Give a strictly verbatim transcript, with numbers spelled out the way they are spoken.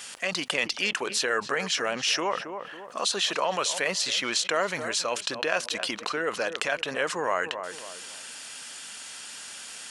And he can't eat what Sarah brings her, I'm sure. Also, she'd almost fancy she was starving herself to death to keep clear of that Captain Everard.